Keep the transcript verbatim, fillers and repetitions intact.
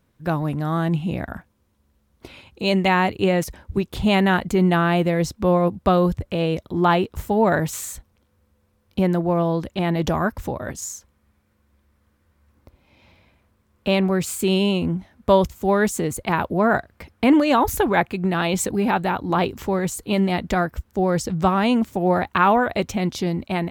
going on here. And that is, we cannot deny there's bo- both a light force in the world and a dark force. And we're seeing both forces at work. And we also recognize that we have that light force and that dark force vying for our attention and